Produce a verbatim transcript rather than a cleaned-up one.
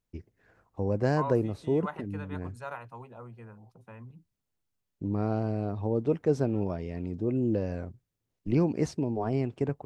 هو ده اه، في في ديناصور واحد كده كان. بياكل زرع طويل قوي كده، انت فاهمني؟ ما هو دول كذا نوع يعني، دول ليهم اسم معين كده